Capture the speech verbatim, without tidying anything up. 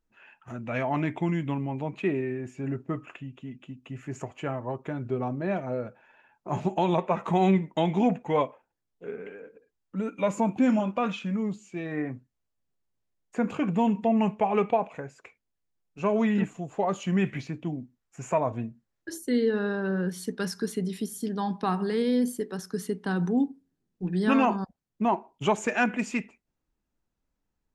Hein, d'ailleurs, on est connu dans le monde entier, et c'est le peuple qui, qui, qui, qui fait sortir un requin de la mer euh, en, en l'attaquant en, en groupe, quoi. Euh, le- la santé mentale chez nous, c'est c'est un truc dont on ne parle pas presque. Genre, oui, il faut, faut assumer, puis c'est tout. C'est ça la vie. C'est euh, c'est parce que c'est difficile d'en parler, c'est parce que c'est tabou, ou Non, non, bien... non. Genre, c'est implicite.